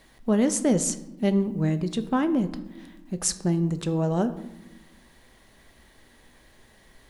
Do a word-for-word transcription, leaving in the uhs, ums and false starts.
"What is this, and where did you find it?" exclaimed the jeweler.